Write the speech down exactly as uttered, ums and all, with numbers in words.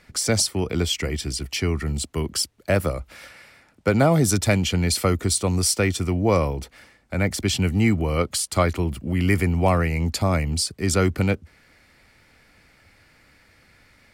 successful illustrators of children's books ever. But now his attention is focused on the state of the world. An exhibition of new works titled We Live in Worrying Times is open at